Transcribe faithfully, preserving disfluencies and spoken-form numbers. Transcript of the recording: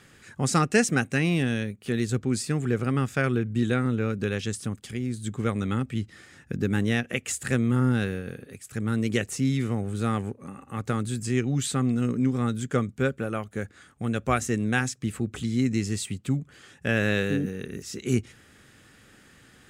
On sentait ce matin euh, que les oppositions voulaient vraiment faire le bilan là, de la gestion de crise du gouvernement, puis euh, de manière extrêmement, euh, extrêmement négative. On vous a en, entendu dire où sommes-nous rendus comme peuple alors qu'on n'a pas assez de masques, puis il faut plier des essuie-tout. Euh, mmh. Et